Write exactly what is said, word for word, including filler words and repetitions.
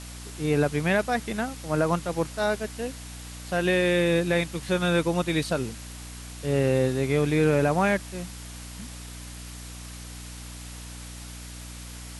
Y en la primera página, como en la contraportada, ¿cachai? Sale las instrucciones de cómo utilizarlo. Eh, de que es un libro de la muerte.